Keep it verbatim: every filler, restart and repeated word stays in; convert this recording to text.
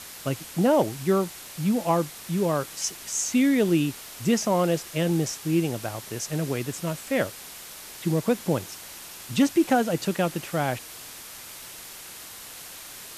Like, no, you're you are you are serially dishonest and misleading about this in a way that's not fair. Two more quick points. Just because I took out the trash